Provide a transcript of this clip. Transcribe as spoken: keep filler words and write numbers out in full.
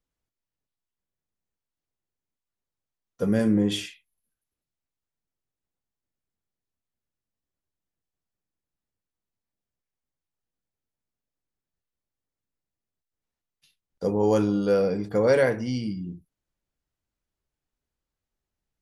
تمام ماشي. طب هو ال- الكوارع دي